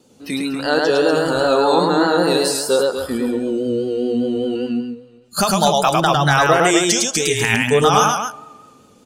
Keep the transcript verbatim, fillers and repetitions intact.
Không một cộng đồng nào ra đi trước kỳ hạn của nó.